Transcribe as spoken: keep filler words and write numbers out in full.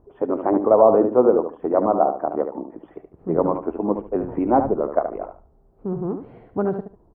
se nos ha enclavado dentro de lo que se llama la Alcarria conquense. Digamos que somos el final de la Alcarria. Uh-huh. Bueno,